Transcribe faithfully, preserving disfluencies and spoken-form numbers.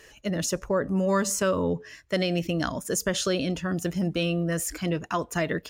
in their support more so than anything else, especially in terms of him being this kind of outsider